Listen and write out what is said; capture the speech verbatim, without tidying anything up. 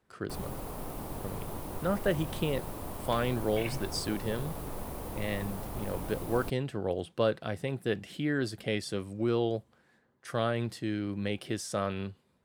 charisma for me. Not that he can't find roles that suit him and, you know, work into roles, but I think that here is a case of Will trying to make his son